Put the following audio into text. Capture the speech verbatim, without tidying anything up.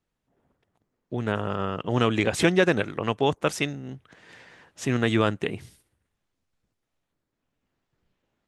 una, una obligación ya tenerlo. No puedo estar sin, sin un ayudante ahí.